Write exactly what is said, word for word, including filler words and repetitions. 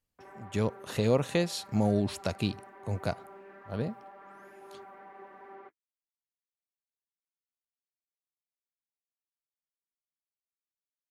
Yo, Georges Moustaki, con K, ¿vale?